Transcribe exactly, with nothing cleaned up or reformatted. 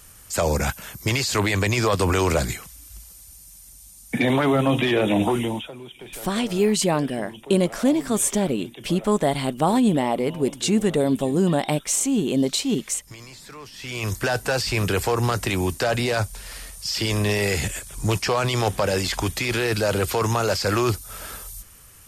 Hasta ahora. Ministro, bienvenido a W Radio. Muy buenos días, don Julio. Un saludo especial. Five years younger. In a clinical study, people that had volume added with Juvederm Voluma X C in the cheeks. Ministro, sin plata, sin reforma tributaria, sin eh, mucho ánimo para discutir eh, la reforma a la salud.